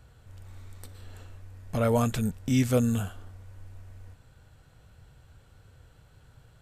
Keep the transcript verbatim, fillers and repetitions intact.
but I want an even